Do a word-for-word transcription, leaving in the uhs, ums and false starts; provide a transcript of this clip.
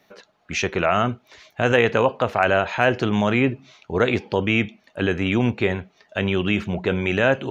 بشكل عام. هذا يتوقف على حالة المريض ورأي الطبيب الذي يمكن أن يضيف مكملات